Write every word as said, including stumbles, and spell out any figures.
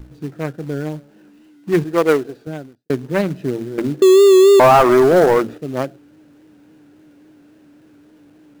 See Cracker Barrel? Years ago there was a sign that said grandchildren are our rewards for not